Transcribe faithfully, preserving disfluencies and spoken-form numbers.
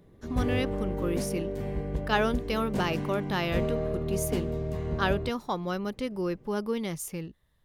মনেৰে ফোন কৰিছিল কাৰণ তেওঁৰ বাইকৰ টায়াৰটো ফুটিছিল আৰু তেওঁ সময়মতে গৈ পোৱাগৈ নাছিল।